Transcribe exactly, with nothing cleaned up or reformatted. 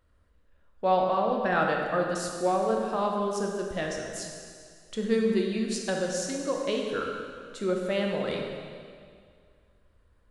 while all about it are the squalid hovels of the peasants, to whom the use of a single acre to a family